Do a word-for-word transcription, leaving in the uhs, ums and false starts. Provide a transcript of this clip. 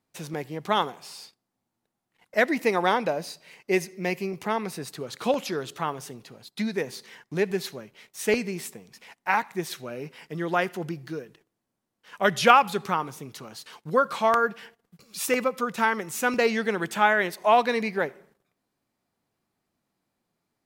is making a promise. Everything around us is making promises to us. Culture is promising to us. Do this, live this way, say these things, act this way, and your life will be good. Our jobs are promising to us. Work hard, save up for retirement, and someday you're going to retire and it's all going to be great.